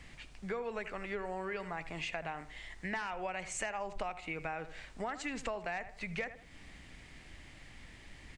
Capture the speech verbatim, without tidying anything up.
go like on your own real Mac and shut down. Now, what I said I'll talk to you about. Once you install that, to get